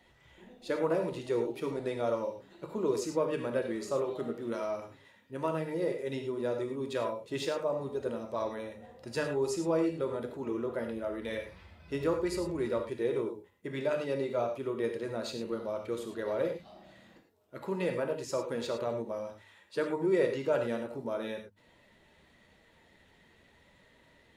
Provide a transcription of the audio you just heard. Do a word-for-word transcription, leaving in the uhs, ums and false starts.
ရန်ကုန်တိုင်းဝန်ကြီးချုပ်ဦးဖြိုးမင်းသိန်းကတော့အခုလိုစီးပွားဖြစ်မန္တတွေဆောက်လုပ်ခွင့်မပြုတာမြန်မာနိုင်ငံရဲ့ N E O ရာသီဥတုကြောင့်ရေရှားပါမှုပြဿနာပါဝင်တကြံကိုစီးပွားရေးလုပ်ငန်းတစ်ခုလိုလုပ်ကိုင်နေတာတွေနဲ့ရေကြောပိတ်ဆို့မှုတွေကြောင့်ဖြစ်တယ်လို့ဧပြီလနှစ်ရက်နေ့ကပြုလုပ်တဲ့သတင်းစာရှင်းလင်းပွဲမှာပြောဆိုခဲ့ပါတယ်။အခုနှစ်မန္တတိဆောက်ခွင့်လျှောက်ထားမှုမှာရန်ကုန်မြို့ရဲ့အဓိကနေရာနှစ်ခုမှာလည်း